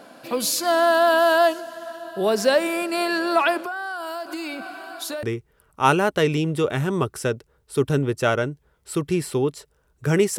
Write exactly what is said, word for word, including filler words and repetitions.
हुसैन वज़ैनिल इबादी। आला तइलीम जो अहम मक़सद सुठनि वीचारनि, सुठी सोच, घणी